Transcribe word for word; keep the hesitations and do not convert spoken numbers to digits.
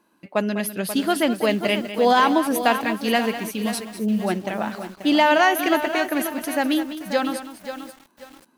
cuando nuestros hijos se encuentren, podamos estar tranquilas de que hicimos un buen trabajo. Y la verdad es que no te pido que me escuches a mí, yo no...